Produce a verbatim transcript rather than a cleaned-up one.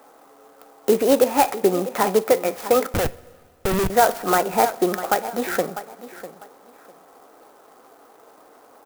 If it had been targeted at Singapore, the results might have been quite different.